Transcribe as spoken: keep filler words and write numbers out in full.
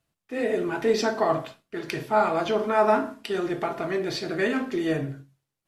Té el mateix acord pel que fa a la jornada que el Departament de Servei al Client.